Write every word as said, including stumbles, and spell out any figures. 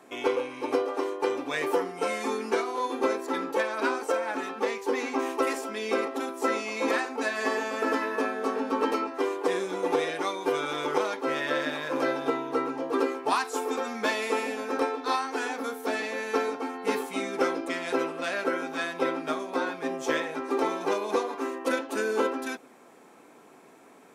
Away from you, no words can tell how sad it makes me. Kiss me, Tootsie, and then do it over again. Watch for the mail, I'll never fail. If you don't get a letter, then you know I'm in jail. Oh, oh, oh, toot, toot, toot.